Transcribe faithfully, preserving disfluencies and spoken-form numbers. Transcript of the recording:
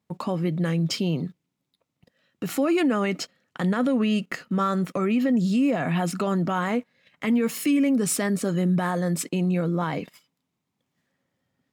COVID nineteen. Before you know it, another week, month, or even year has gone by, and you're feeling the sense of imbalance in your life.